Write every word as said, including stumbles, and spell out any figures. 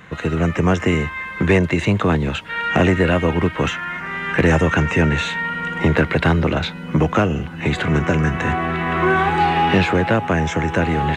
que durante más de veinticinco años ha liderado grupos, creado canciones, interpretándolas vocal e instrumentalmente. En su etapa en solitario,